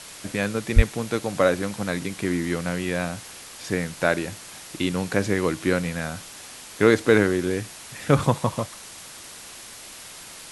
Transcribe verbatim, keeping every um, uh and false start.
Al final no tiene punto de comparación con alguien que vivió una vida sedentaria y nunca se golpeó ni nada. Creo que es preferible.